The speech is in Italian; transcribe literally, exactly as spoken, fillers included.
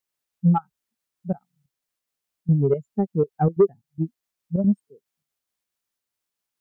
Matt Brown. Non mi resta che augurarvi buon ascolto.